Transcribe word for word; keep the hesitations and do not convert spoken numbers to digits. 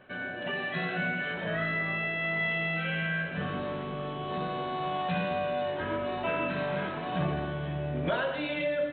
My dear